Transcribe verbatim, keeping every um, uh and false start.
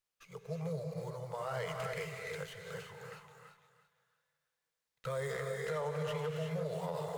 Joku muu kuin oma äiti keittäisi pesua. Tai että olisi joku muu halu.